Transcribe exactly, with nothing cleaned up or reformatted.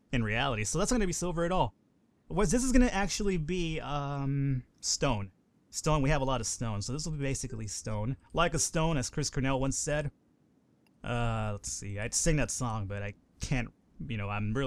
in reality. So that's not going to be silver at all. What this is going to actually be um, stone. Stone, we have a lot of stone, so this will be basically stone. Like a stone, as Chris Cornell once said. Uh, let's see, I'd sing that song, but I can't, you know, I'm really